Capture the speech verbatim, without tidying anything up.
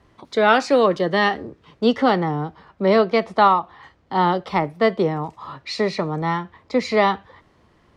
主要是我觉得你可能没有 get 到呃凯子的点是什么呢？就是